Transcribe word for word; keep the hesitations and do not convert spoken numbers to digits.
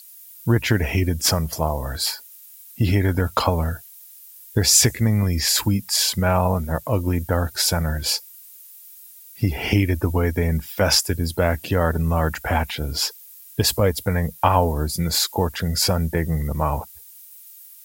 Richard hated sunflowers. He hated their color, their sickeningly sweet smell, and their ugly dark centers. He hated the way they infested his backyard in large patches, despite spending hours in the scorching sun digging them out.